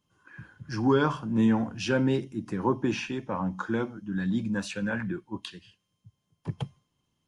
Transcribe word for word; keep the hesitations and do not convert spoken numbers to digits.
Joueur n'ayant jamais été repêché par un club de la Ligue nationale de hockey.